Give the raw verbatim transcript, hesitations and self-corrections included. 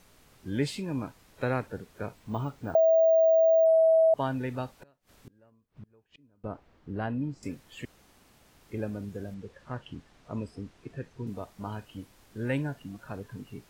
ꯂꯤꯁꯤꯡ ꯑꯃ ꯇꯔꯥꯇꯔꯨꯛꯇ ꯃꯍꯥꯛꯅ ꯃꯄꯥꯟ ꯂꯩꯕꯥꯛꯇ ꯂꯝ ꯂꯧꯁꯤꯟꯅꯕ ꯂꯥꯟꯃꯤꯁꯤꯡ ꯏꯂꯥꯃꯟꯗꯂꯝꯗ ꯊꯥꯈꯤ ꯑꯃꯁꯨꯡ ꯏꯊꯠ ꯄꯨꯝꯕ ꯃꯍꯥꯛꯀꯤ ꯂꯩꯉꯥꯛꯀꯤ ꯃꯈꯥꯗ ꯊꯝꯈꯤ꯫